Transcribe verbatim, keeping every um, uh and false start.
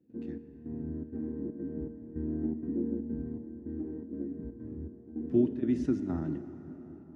Ok. Putevi saznanja.